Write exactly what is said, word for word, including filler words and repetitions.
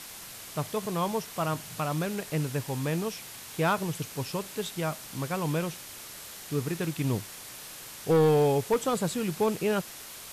Ταυτόχρονα όμως παρα, παραμένουν ενδεχομένως και άγνωστες ποσότητες για μεγάλο μέρος του ευρύτερου κοινού. Ο Φώτης Αναστασίου λοιπόν είναι